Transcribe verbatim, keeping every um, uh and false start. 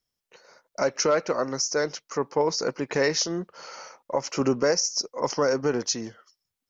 I try to understand the proposed application of to the best of my ability.